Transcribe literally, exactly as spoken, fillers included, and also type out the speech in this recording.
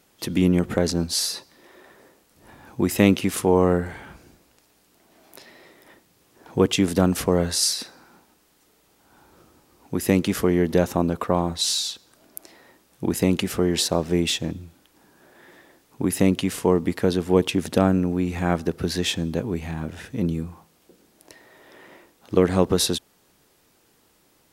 to be in your presence. We thank you for what you've done for us. We thank you for your death on the cross. We thank you for your salvation. We thank you for, because of what you've done, we have the position that we have in you. Lord, help us as